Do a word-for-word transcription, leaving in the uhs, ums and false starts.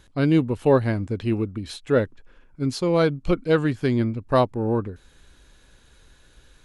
I knew beforehand that he would be strict, and so I'd put everything into proper order.